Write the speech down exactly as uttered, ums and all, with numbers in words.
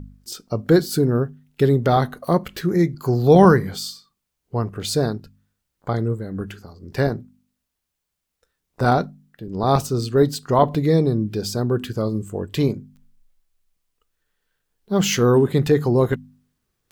a bit sooner, getting back up to a glorious one percent by November two thousand ten. That didn't last as rates dropped again in December two thousand fourteen. Now sure, we can take a look at